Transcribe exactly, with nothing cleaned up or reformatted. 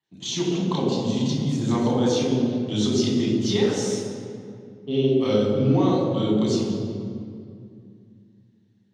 surtout quand ils utilisent des informations de sociétés tierces, ont euh, moins de possibilités.